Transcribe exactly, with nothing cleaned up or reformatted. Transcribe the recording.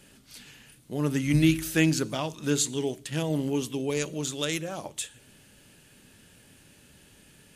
One of the unique things about this little town was the way it was laid out.